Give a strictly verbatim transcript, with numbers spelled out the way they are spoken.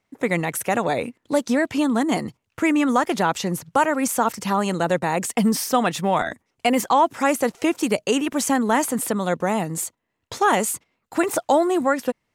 for your next getaway, like European linen, premium luggage options, buttery soft Italian leather bags, and so much more. And is all priced at fifty to eighty percent less than similar brands. Plus, Quince only works with...